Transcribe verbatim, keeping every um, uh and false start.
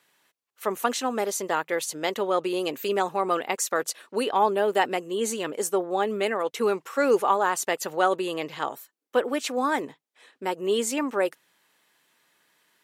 From functional medicine doctors to mental well-being and female hormone experts, we all know that magnesium is the one mineral to improve all aspects of well-being and health. But which one? Magnesium Breakthrough